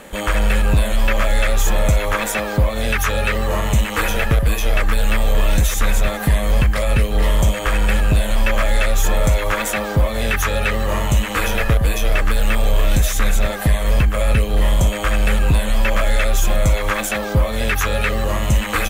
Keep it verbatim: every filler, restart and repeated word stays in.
Since I came up out the womb, they know I got swag once I walk into the room.